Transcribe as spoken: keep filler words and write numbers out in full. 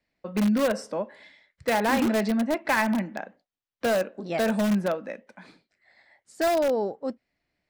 बिंदू असतो त्याला इंग्रजीमध्ये काय म्हणतात? तर उत्तर होऊन जाऊ देत. सो